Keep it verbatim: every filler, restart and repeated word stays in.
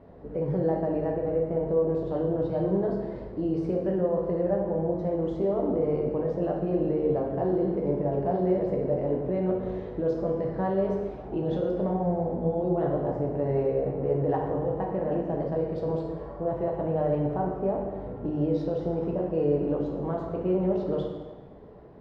tengan la calidad que merecen todos nuestros alumnos y alumnas, y siempre lo celebran con mucha ilusión de ponerse en la piel del alcalde, el teniente de alcalde, la secretaria del pleno, los concejales, y nosotros tomamos muy buena nota siempre de, de, de las propuestas que realizan. Ya sabéis que somos una ciudad amiga de la infancia, y eso significa que los más pequeños, los